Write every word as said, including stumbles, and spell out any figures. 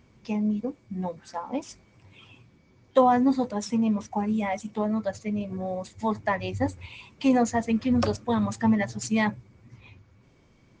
¿Qué admiro? No, ¿sabes? Todas nosotras tenemos cualidades y todas nosotras tenemos fortalezas que nos hacen que nosotros podamos cambiar la sociedad.